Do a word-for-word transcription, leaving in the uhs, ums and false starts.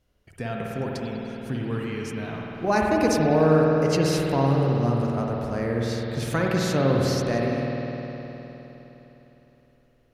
Down to fourteen for you where he is now. Well, I think it's more, it's just falling in love with other players. Because Frank is so steady.